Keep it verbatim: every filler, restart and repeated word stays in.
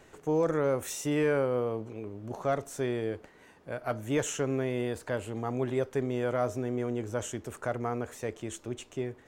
пор все бухарцы обвешаны, скажем, амулетами разными, у них зашиты в карманах всякие штучки.